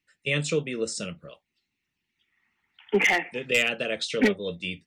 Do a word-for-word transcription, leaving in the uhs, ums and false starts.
The answer will be lisinopril. Okay. They, they add that extra level of deep